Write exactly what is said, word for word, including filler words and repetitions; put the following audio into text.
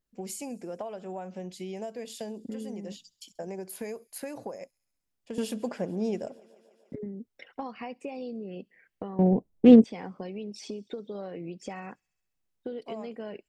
不幸得到了这万分之一，那对身就是你的身体的那个摧摧毁，就是是不可逆的。嗯，哦，还建议你，嗯，孕前和孕期做做瑜伽，做那个